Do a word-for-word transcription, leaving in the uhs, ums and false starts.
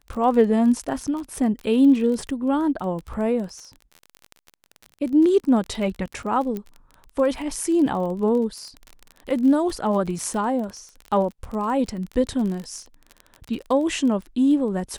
Providence does not send angels to grant our prayers. It need not take the trouble, for it has seen our woes. It knows our desires, our pride and bitterness, the ocean of evil that